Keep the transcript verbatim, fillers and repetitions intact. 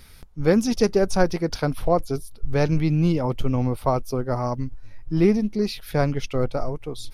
Wenn sich der derzeitige Trend fortsetzt, werden wir nie autonome Fahrzeuge haben, lediglich ferngesteuerte Autos.